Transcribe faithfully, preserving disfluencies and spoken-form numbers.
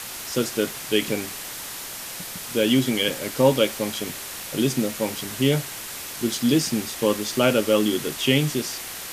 such that they can they're using a, a callback function, a listener function here, which listens for the slider value that changes